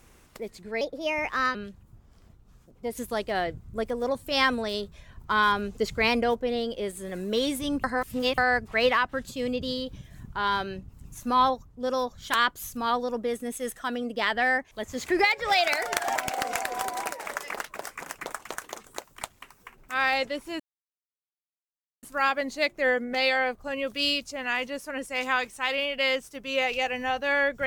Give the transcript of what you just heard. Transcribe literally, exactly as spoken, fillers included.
it's great here. Um, this is like a like a little family. Um, this grand opening is an amazing for her, great opportunity. Um, small little shops, small little businesses coming together. Let's just congratulate her. Hi, this is Robin Schick, the mayor of Colonial Beach, and I just want to say how exciting it is to be at yet another great